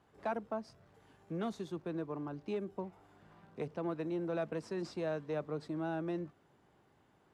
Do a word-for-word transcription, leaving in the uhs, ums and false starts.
carpas, no se suspende por mal tiempo, estamos teniendo la presencia de aproximadamente